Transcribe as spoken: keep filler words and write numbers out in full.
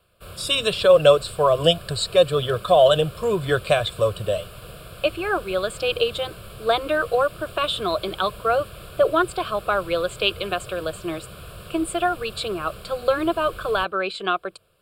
See the show notes for a link to schedule your call and improve your cash flow today. If you're a real estate agent, lender, or professional in Elk Grove that wants to help our real estate investor listeners, consider reaching out to learn about collaboration opportunities.